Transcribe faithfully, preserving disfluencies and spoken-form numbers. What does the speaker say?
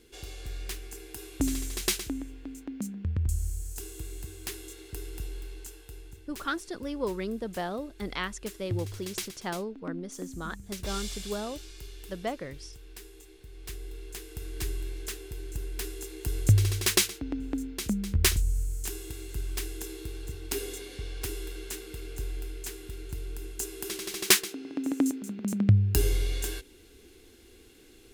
Who constantly will ring the bell and ask if they will please to tell where Missus Mott has gone to dwell? The beggars.